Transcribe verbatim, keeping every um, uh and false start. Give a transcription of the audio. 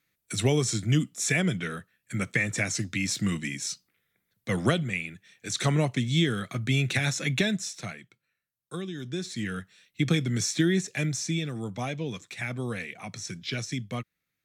as well as his Newt Scamander in the Fantastic Beasts movies. But Redmayne is coming off a year of being cast against type. Earlier this year, he played the mysterious M C in a revival of Cabaret opposite Jessie Buckley.